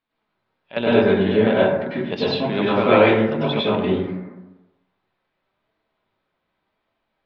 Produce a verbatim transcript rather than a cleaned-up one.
Elle a donné lieu à la publication plusieurs fois rééditée dans plusieurs pays.